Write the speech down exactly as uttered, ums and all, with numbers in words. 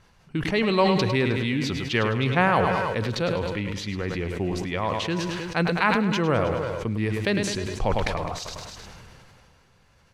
who came along to hear the views of Jeremy Howe, editor of B B C Radio four's The Archers, and Adam Jarrell from the Offensive podcast.